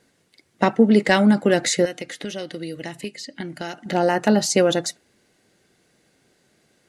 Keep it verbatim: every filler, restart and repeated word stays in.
Va publicar una col·lecció de textos autobiogràfics en què relata les seues experiències.